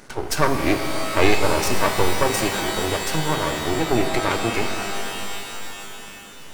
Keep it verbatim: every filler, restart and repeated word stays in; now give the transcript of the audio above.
同參與喺俄羅斯發動軍事行動入侵烏克蘭滿一個月嘅大背景。